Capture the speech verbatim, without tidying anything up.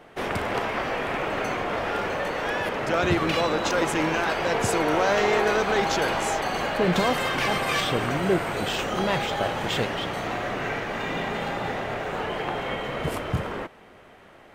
Don't even bother chasing that. That's away into the bleachers. Flintoff absolutely smashed that for six.